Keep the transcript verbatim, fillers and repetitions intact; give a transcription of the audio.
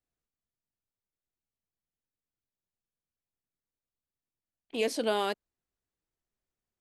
Io sono